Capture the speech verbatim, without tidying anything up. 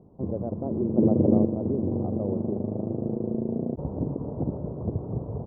Jakarta International Stadium atau